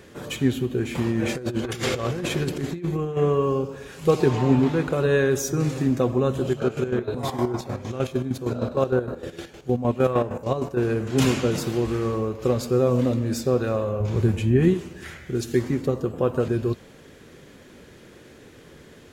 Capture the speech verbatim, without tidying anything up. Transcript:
cinci sute șaizeci de hectare și respectiv toate bunurile care sunt intabulate de către Consiliul Județean. La ședința următoare vom avea alte bunuri care se vor transfera în administrarea regiei, respectiv toată partea de dotare.